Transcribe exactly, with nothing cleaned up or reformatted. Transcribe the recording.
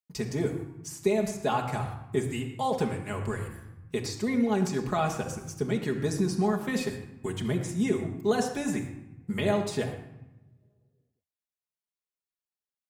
To do, Stamps dot com is the ultimate no-brainer. It streamlines your processes to make your business more efficient, which makes you less busy. Mail check.